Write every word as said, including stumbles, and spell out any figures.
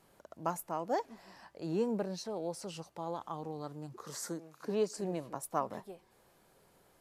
басталды. Ең бірінші осы жұқпалы аурулармен күресумен басталды.